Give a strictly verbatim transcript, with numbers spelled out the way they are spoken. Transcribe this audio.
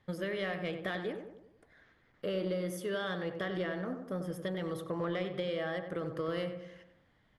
de viaje a Italia. Él es ciudadano italiano, entonces tenemos como la idea de pronto de